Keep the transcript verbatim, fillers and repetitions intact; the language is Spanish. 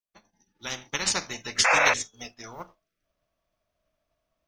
La empresa de textiles Meteor